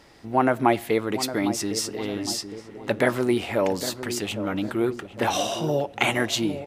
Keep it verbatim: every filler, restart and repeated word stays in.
One of my favorite experiences is the Beverly Hills Precision Running Group. The whole energy